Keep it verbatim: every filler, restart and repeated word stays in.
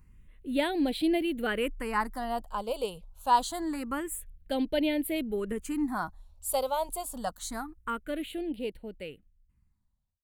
या मशिनरीद्वारे तयार करण्यात आलेले फॅशन लेबल्स कंपन्यांचे बोधचिन्ह सर्वांचेच लक्ष आकर्षून घेत होते.